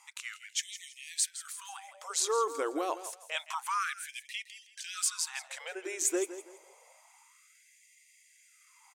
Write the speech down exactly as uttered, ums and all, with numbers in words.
and join lives more fully, preserve their wealth, and provide for the people, causes, and communities they